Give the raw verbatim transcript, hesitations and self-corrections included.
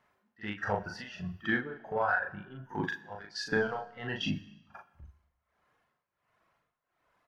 decomposition do require the input of external energy.